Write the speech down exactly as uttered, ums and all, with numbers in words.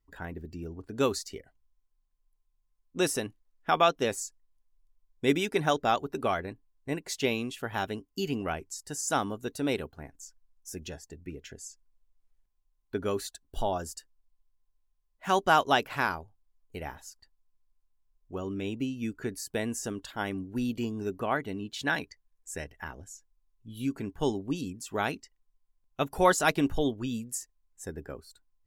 kind of a deal with the ghost here. Listen, how about this? Maybe you can help out with the garden in exchange for having eating rights to some of the tomato plants, suggested Beatrice. The ghost paused. Help out like how? It asked. Well, maybe you could spend some time weeding the garden each night, said Alice. You can pull weeds, right? Of course I can pull weeds, said the ghost.